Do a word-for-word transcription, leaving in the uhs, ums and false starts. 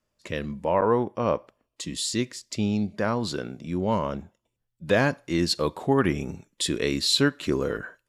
can borrow up to sixteen thousand yuan. That is according to a circular